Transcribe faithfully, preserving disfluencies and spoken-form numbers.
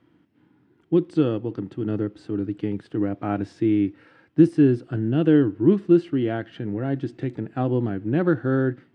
What's up? Welcome to another episode of the Gangsta Rap Odyssey. This is another ruthless reaction where I just take an album I've never heard